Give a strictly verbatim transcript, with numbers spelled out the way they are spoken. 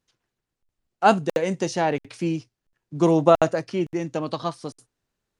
ابدا انت شارك فيه جروبات، اكيد انت متخصص